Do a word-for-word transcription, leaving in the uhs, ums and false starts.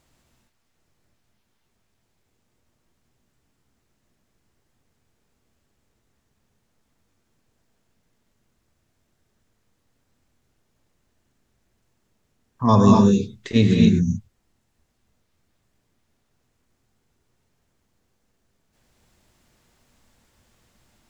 हाँ भाई भाई, ठीक है।